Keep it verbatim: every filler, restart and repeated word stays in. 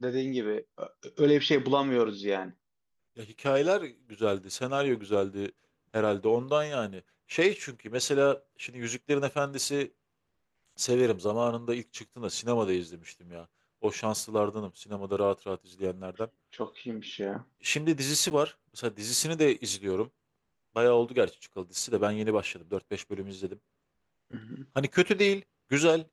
dediğin gibi öyle bir şey bulamıyoruz yani. Ya hikayeler güzeldi, senaryo güzeldi herhalde ondan yani. Şey çünkü mesela şimdi Yüzüklerin Efendisi severim. Zamanında ilk çıktığında sinemada izlemiştim ya. O şanslılardanım. Sinemada rahat rahat izleyenlerden. Çok iyiymiş ya. Şimdi dizisi var. Mesela dizisini de izliyorum. Bayağı oldu gerçi çıkalı dizisi de. Ben yeni başladım. Dört beş bölüm izledim. Hı hı. Hani kötü değil. Güzel.